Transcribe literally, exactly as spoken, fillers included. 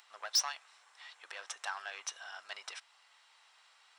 on the website. You'll be able to download uh, many different